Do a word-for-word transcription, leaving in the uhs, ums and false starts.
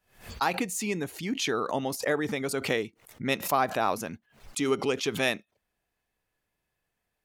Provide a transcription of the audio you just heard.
I could see in the future almost everything goes, okay, mint five thousand, do a glitch event.